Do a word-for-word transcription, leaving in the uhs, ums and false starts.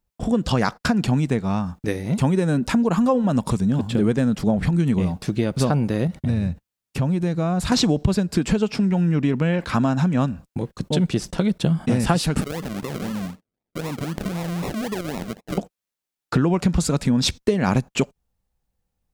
혹은 더 약한 경희대가 네. 경희대는 탐구를 한 과목만 넣거든요. 그렇죠. 근데 외대는 두 과목 평균이고요. 네, 두 개 합 사 대. 네. 경희대가 사십오 퍼센트 최저 충족률을 감안하면 뭐 그쯤 어, 비슷하겠죠. 네, 사십 퍼센트. 글로벌 캠퍼스 같은 경우는 십 대 일 아래쪽